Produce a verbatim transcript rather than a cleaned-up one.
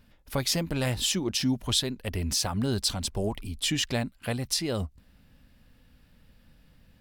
For eksempel er syvogtyve procent af den samlede transport i Tyskland relateret.